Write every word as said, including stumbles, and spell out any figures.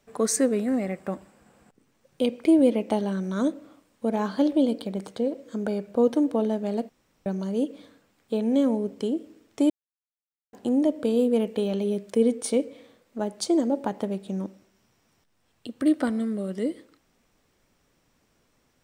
கொசுவையும் விரட்டும். எப்படி விரட்டலான்னா, ஒரு அகல் விளக்கு எடுத்துகிட்டு நம்ம எப்போதும் போல் விளக்குற மாதிரி எண்ணெய் ஊற்றி திரு இந்த பேய் விரட்டு இலையை திரித்து வச்சு நம்ம பற்ற வைக்கணும். இப்படி பண்ணும்போது